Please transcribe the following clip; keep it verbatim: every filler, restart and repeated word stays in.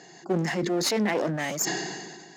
กลุ่มไฮโดรเจนไอออนไนซ์